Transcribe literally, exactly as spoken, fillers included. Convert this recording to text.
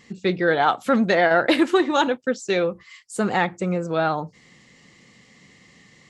figure it out from there if we want to pursue some acting as well.